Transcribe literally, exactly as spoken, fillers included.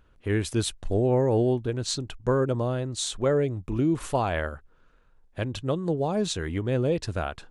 Here's this poor old innocent bird o' mine swearing blue fire, and none the wiser, you may lay to that,